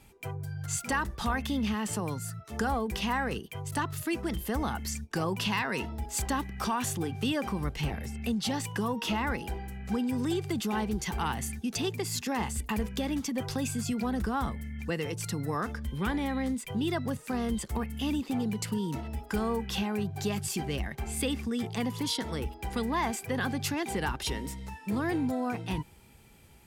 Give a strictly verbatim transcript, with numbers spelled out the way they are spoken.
Stop parking hassles. Go Carry. Stop frequent fill-ups. Go Carry. Stop costly vehicle repairs and just go Carry. When you leave the driving to us, you take the stress out of getting to the places you want to go. Whether it's to work, run errands, meet up with friends, or anything in between, Go Carry gets you there safely and efficiently for less than other transit options. Learn more and